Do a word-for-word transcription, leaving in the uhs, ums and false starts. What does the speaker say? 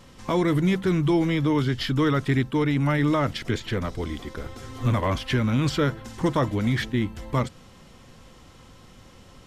au revenit în două mii douăzeci și doi la teritorii mai largi pe scena politică. În avanscenă însă, protagoniștii part